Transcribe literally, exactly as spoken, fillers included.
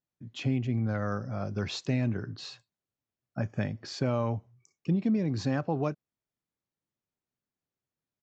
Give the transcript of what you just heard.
changing their uh, their standards, I think. So, can you give me an example? What